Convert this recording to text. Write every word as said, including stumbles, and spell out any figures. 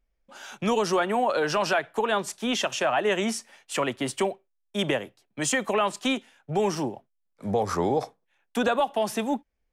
Nous rejoignons Jean-Jacques Kourlianski, chercheur à l'E R I S sur les questions ibériques. Monsieur Kourlianski, bonjour. Bonjour. Tout d'abord, pensez-vous